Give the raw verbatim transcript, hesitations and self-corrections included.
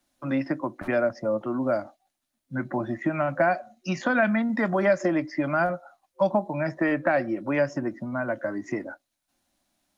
donde dice copiar hacia otro lugar. Me posiciono acá y solamente voy a seleccionar, ojo con este detalle, voy a seleccionar la cabecera.